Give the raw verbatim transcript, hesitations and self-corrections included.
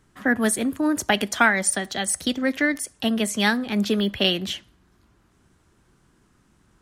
Stafford was influenced by guitarists such as Keith Richards, Angus Young, and Jimmy Page.